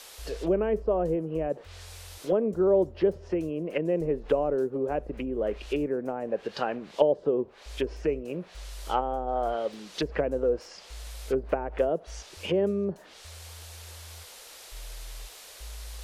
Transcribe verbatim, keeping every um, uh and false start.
when I saw him, he had one girl just singing, and then his daughter, who had to be like eight or nine at the time, also just singing. Um, just kind of those those backups. Him.